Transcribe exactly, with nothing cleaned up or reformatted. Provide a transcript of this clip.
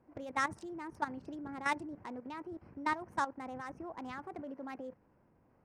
પ્રિયદાસજીના સ્વામી શ્રી મહારાજની અનુજ્ઞાથી નારોગ સાઉથના રહેવાસીઓ અને આફત પીડિતો માટે